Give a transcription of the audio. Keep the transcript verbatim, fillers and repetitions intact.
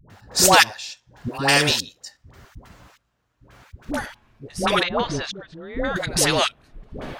slash Mameet. Is somebody else says Chris Greer? I'm gonna say, look,